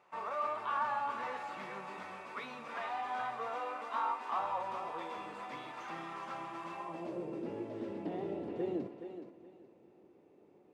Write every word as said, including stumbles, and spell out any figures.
Remember, I'll always be true.